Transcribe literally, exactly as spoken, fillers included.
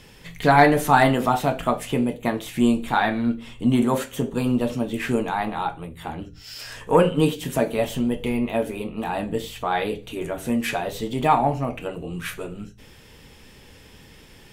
kleine, feine Wassertröpfchen mit ganz vielen Keimen in die Luft zu bringen, dass man sie schön einatmen kann. Und nicht zu vergessen mit den erwähnten ein bis zwei Teelöffeln Scheiße, die da auch noch drin rumschwimmen.